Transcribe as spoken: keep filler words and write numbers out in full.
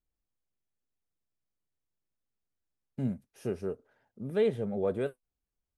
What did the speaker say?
嗯，是是，为什么？我觉得。